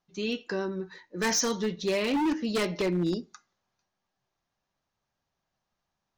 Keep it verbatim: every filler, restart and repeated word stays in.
comme Vincent de Dienne, Riyad Ghami.